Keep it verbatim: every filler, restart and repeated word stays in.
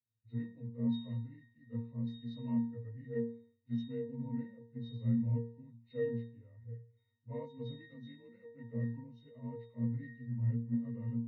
जो मुमताज़ कादरी की दरख्वास्त की समाअत कर रही है, जिसमें उन्होंने अपनी सज़ाए मौत को चैलेंज किया है। बाज़ मज़हबी तंज़ीमों ने अपने कारकुनों से आज कादरी की हिमायत में अदालत